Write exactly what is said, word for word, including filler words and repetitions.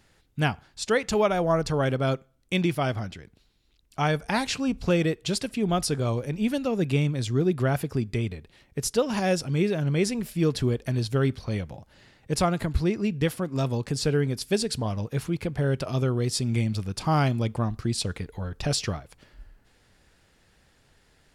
Now, straight to what I wanted to write about, Indy five hundred. I've actually played it just a few months ago, and even though the game is really graphically dated, it still has amazing, an amazing feel to it and is very playable. It's on a completely different level considering its physics model if we compare it to other racing games of the time like Grand Prix Circuit or Test Drive.